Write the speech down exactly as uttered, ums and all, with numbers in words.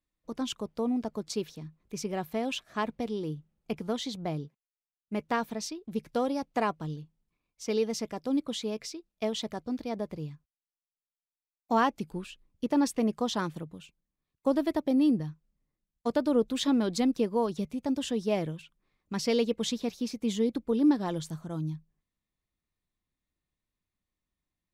Όταν σκοτώνουν τα κοτσίφια, της συγγραφέως Harper Lee, εκδόσεις Bell. Μετάφραση Βικτόρια Τράπαλη. Σελίδες εκατόν είκοσι έξι έως εκατόν τριάντα τρία. Ο Άττικους ήταν ασθενικός άνθρωπος. Κόντευε τα πενήντα. Όταν το ρωτούσαμε ο Τζεμ και εγώ γιατί ήταν τόσο γέρος, μας έλεγε πως είχε αρχίσει τη ζωή του πολύ μεγάλο στα χρόνια.